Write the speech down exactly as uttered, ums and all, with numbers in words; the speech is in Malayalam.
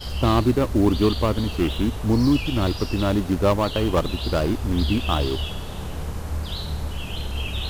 സ്ഥാപിത ഊർജോൽപാദന ശേഷി മുന്നൂറ്റി നാൽപ്പത്തിനാല് ജിഗാവാട്ടായി വർദ്ധിച്ചതായി നീതി ആയോഗ്.